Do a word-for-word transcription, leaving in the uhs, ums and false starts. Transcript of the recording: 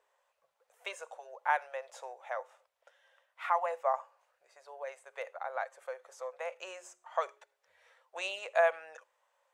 physical and mental health. However, this is always the bit that I like to focus on, there is hope. We um